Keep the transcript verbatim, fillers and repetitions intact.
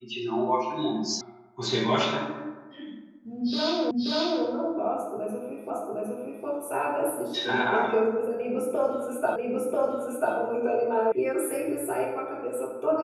a gente não gosta muito. Você gosta? Não, não, eu não gosto, mas eu fui gosto, mas eu fui forçada a assistir, porque os meus amigos todos estavam amigos todos estavam muito animados, e eu sempre saí com a cabeça toda